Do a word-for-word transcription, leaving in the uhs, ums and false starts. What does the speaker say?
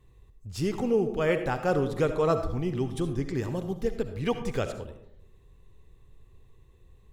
যে কোনো উপায়ে টাকা রোজগার করা ধনী লোকজন দেখলে আমার মধ্যে একটা বিরক্তি কাজ করে।